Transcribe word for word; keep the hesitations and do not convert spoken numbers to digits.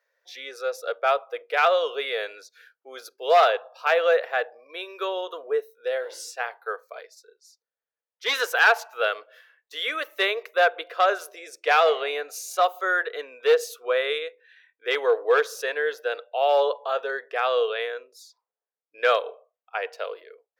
Jesus about the Galileans whose blood Pilate had mingled with their sacrifices. Jesus asked them, "Do you think that because these Galileans suffered in this way, they were worse sinners than all other Galileans? No, I tell you.